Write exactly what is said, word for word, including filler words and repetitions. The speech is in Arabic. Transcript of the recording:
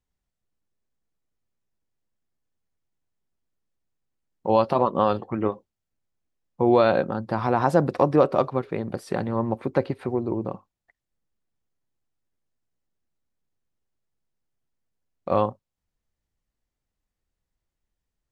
هو طبعا اه كله. هو ما انت على حسب بتقضي وقت اكبر فين، بس يعني هو المفروض تكييف في كل اوضه. اه.